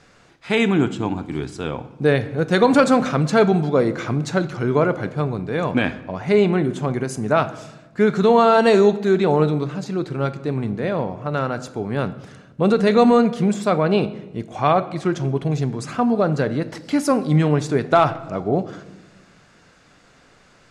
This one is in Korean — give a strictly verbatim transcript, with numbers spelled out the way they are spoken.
해임을 요청하기로 했어요. 네, 대검찰청 감찰본부가 이 감찰 결과를 발표한 건데요. 네. 어, 해임을 요청하기로 했습니다. 그 그동안의 의혹들이 어느 정도 사실로 드러났기 때문인데요. 하나하나 짚어보면 먼저 대검은 김 수사관이 이 과학기술정보통신부 사무관 자리에 특혜성 임용을 시도했다라고